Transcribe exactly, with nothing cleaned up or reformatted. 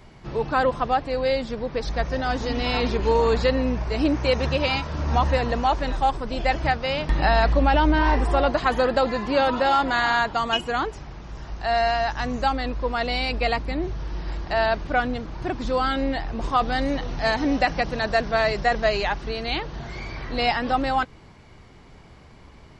و کار و خباتی وی جبو پشکتنا جنه جبو جن هن تبگه مافی لمافن خا خودی درکوه کمالام در سال دو هزار و دو و دیان دا ما دامزراند اندام کماله گلکن پران پرک جوان مخابن هن درکتنا در در عفرینه ل اندام وان